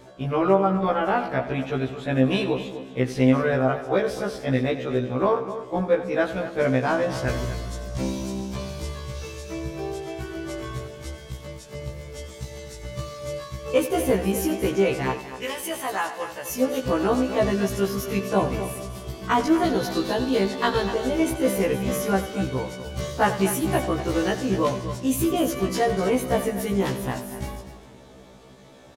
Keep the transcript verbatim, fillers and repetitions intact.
y no lo abandonará al capricho de sus enemigos. El Señor le dará fuerzas en el lecho del dolor, convertirá su enfermedad en salud. Este servicio te llega gracias a la aportación económica de nuestros suscriptores. Ayúdanos tú también a mantener este servicio activo. Participa con tu donativo y sigue escuchando estas enseñanzas.